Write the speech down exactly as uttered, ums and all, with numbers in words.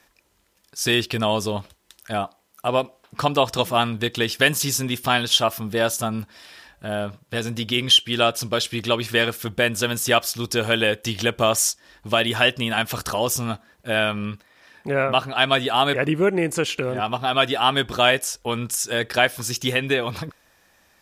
Sehe ich genauso, ja. Aber kommt auch drauf an, wirklich, wenn sie es in die Finals schaffen, wer ist dann, äh, wer sind die Gegenspieler? Zum Beispiel, glaube ich, wäre für Ben Simmons die absolute Hölle die Clippers, weil die halten ihn einfach draußen, ähm, ja. machen einmal die Arme... Ja, die würden ihn zerstören. Ja, machen einmal die Arme breit und äh, greifen sich die Hände und